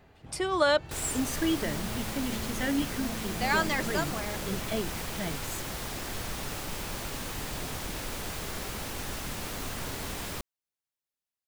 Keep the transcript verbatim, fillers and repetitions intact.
Tulips. In Sweden, he finished his only complete They're on there somewhere. In eighth place.